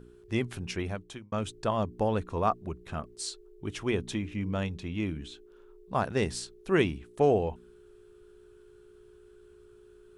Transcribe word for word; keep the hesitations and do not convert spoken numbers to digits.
The infantry have two most diabolical upward cuts, which we are too humane to use. Like this. Three, four.